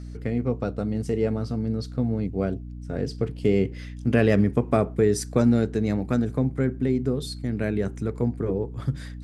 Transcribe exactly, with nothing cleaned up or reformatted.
que mi papá también sería más o menos como igual, ¿sabes? Porque en realidad mi papá, pues cuando teníamos, cuando él compró el Play dos, que en realidad lo compró